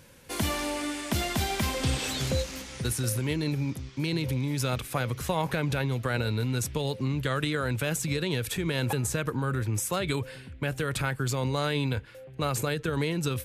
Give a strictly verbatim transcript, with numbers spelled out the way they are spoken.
This is the main evening, main evening news at five o'clock. I'm Daniel Brennan. In this bulletin, Gardaí are investigating if two men in separate murders in Sligo met their attackers online. Last night, the remains of